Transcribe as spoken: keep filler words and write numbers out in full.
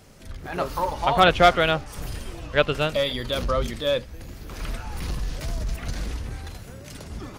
Man, I'm kind of trapped right now. I got the Zen. Hey, you're dead, bro. You're dead.